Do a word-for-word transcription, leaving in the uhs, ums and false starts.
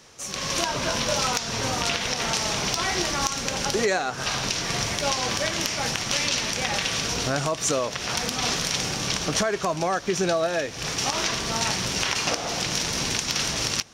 Yeah. So really starts spraying, I guess. I hope so. I know. I'm trying to call Mark. He's in L A. Oh my God.